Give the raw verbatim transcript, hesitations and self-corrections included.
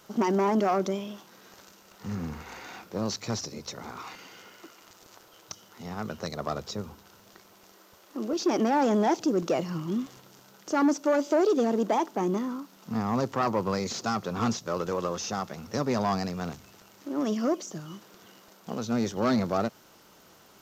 with my mind all day. Hmm. Bill's custody trial. Yeah, I've been thinking about it, too. I'm wishing that Mary and Lefty would get home. It's almost four thirty. They ought to be back by now. No, they probably stopped in Huntsville to do a little shopping. They'll be along any minute. I only hope so. Well, there's no use worrying about it.